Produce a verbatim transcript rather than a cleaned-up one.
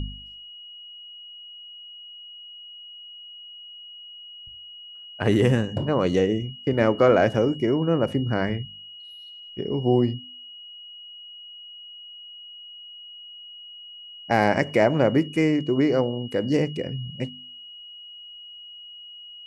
À vậy à, nếu mà vậy khi nào coi lại thử, kiểu nó là phim hài, kiểu vui. À ác cảm là biết, cái tôi biết ông cảm giác ác cảm.